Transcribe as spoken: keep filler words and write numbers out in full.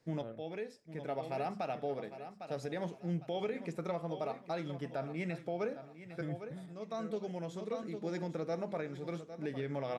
unos claro. pobres que unos trabajarán pobres, para que pobres. Trabajarán para o sea, seríamos un pobre que está trabajando para alguien que también es pobre, no tanto como nosotros, y puede contratarnos para que nosotros le llevemos la